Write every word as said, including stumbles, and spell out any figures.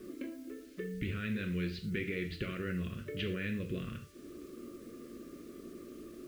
Behind them was Big Abe's daughter-in-law, Joanne LeBlanc.